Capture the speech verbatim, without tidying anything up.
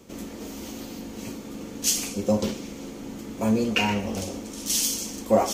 Ito, pamintang crop.